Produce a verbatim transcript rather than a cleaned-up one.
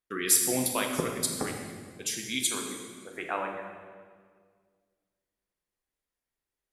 Three is formed by Crooked Creek, a tributary of the Allegheny.